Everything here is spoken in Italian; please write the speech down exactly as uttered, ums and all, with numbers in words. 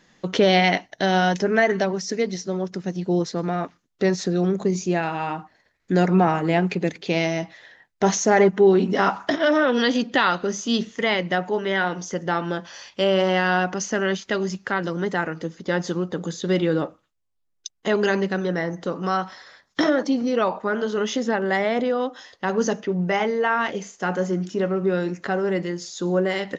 che eh, tornare da questo viaggio è stato molto faticoso, ma penso che comunque sia normale, anche perché passare poi da una città così fredda come Amsterdam e a passare a una città così calda come Taranto, effettivamente, soprattutto in questo periodo, è un grande cambiamento, ma ti dirò, quando sono scesa all'aereo, la cosa più bella è stata sentire proprio il calore del sole,